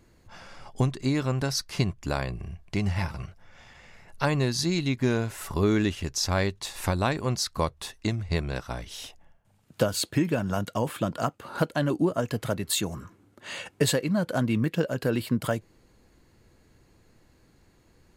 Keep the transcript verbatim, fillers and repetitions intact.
und ehren das Kindlein, den Herrn. Eine selige, fröhliche Zeit verleih uns Gott im Himmelreich. Das Pilgern Land auf, Land ab hat eine uralte Tradition. Es erinnert an die mittelalterlichen drei